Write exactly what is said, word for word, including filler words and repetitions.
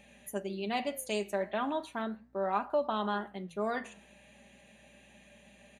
of the United States are Donald Trump, Barack Obama, and George